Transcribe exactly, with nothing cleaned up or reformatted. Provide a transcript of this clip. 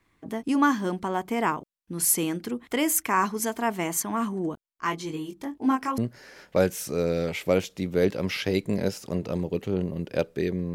e uma rampa lateral. No centro, três carros atravessam a rua. À direita, uma calçada. Weil die Welt am Shaken ist und am Rütteln und Erdbeben.